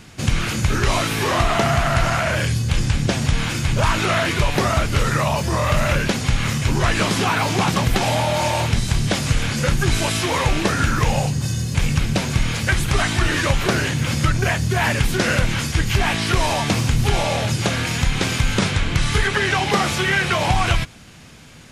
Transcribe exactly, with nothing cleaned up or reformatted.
There can be no mercy in the heart of